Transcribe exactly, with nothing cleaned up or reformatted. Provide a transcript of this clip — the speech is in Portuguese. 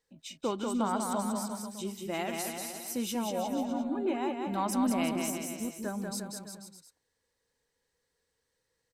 Todos nós somos diversos, seja homem ou mulher. Nós, mulheres, lutamos.